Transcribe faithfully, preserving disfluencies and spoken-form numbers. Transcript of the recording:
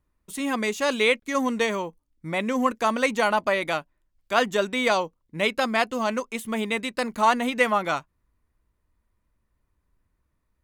ਤੁਸੀਂ ਹਮੇਸ਼ਾ ਲੇਟ ਕਿਉਂ ਹੁੰਦੇ ਹੋ? ਮੈਨੂੰ ਹੁਣ ਕੰਮ ਲਈ ਜਾਣਾ ਪਏਗਾ! ਕੱਲ੍ਹ ਜਲਦੀ ਆਓ ਨਹੀਂ ਤਾਂ ਮੈਂ ਤੁਹਾਨੂੰ ਇਸ ਮਹੀਨੇ ਦੀ ਤਨਖ਼ਾਹ ਨਹੀਂ ਦੇਵਾਂਗਾ।